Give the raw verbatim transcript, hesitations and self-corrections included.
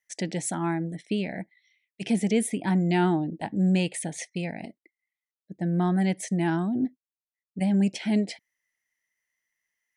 to disarm the fear, because it is the unknown that makes us fear it. But the moment it's known, then we tend to